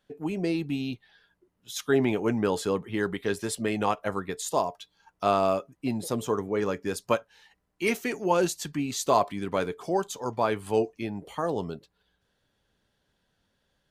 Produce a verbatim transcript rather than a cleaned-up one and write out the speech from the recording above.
We may be screaming at windmills here because this may not ever get stopped uh, in some sort of way like this. But if it was to be stopped either by the courts or by vote in Parliament,